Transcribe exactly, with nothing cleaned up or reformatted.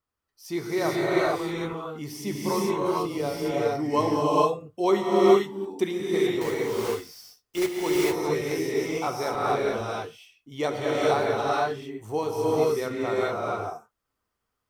Se reafirma e se pronuncia João oito, trinta e dois. E conhecereis a verdade, e a verdade vos libertará.